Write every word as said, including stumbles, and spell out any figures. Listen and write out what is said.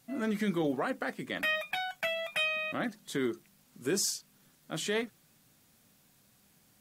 And then you can go right back again, right, to this shape.